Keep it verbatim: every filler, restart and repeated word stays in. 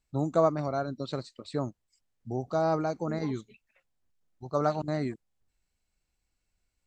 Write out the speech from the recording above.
nunca va a mejorar entonces la situación. Busca hablar con ellos, busca hablar con ellos.